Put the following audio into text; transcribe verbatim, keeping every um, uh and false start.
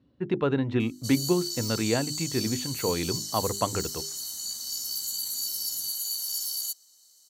രണ്ടായിരത്തി പതിനഞ്ചിൽ big boss എന്ന റിയാലിറ്റി ടെലിവിഷൻ ഷോയിലും അവർ പങ്കെടുത്തു.